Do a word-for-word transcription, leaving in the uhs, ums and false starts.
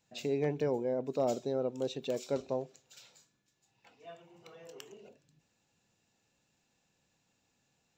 छः घंटे हो गए, अब उतारते हैं और अब मैं इसे चेक करता हूँ।